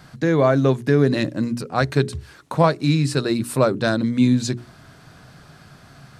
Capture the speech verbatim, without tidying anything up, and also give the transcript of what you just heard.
do. I love doing it, and I could quite easily float down a music